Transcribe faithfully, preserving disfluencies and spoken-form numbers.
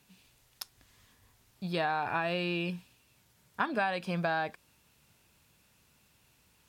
yeah, I, I'm glad I came back.